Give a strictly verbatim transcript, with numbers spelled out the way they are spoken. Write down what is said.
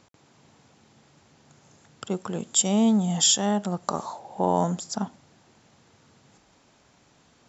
приключения шерлока холмса